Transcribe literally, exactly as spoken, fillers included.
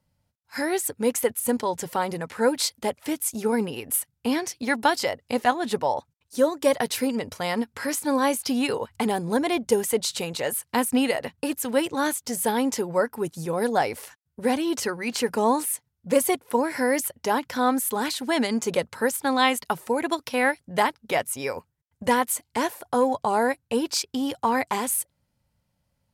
Hers makes it simple to find an approach that fits your needs and your budget, if eligible. You'll get a treatment plan personalized to you and unlimited dosage changes as needed. It's weight loss designed to work with your life. Ready to reach your goals? Visit forhers.com slash women to get personalized, affordable care that gets you. That's F O R H E R S